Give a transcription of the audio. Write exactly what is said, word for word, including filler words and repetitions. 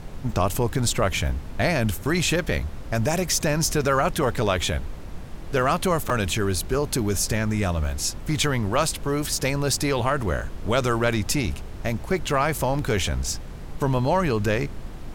thoughtful construction, and free shipping. And that extends to their outdoor collection. Their outdoor furniture is built to withstand the elements, featuring rust-proof stainless steel hardware, weather-ready teak, and quick-dry foam cushions. For Memorial Day,